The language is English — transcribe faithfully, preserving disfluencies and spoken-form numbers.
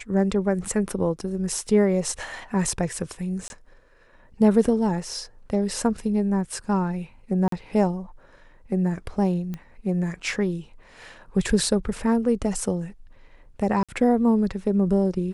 render one sensible to the mysterious aspects of things. Nevertheless, there is something in that sky, in that hill, in that plain, in that tree, which was so profoundly desolate, that after a moment of immobility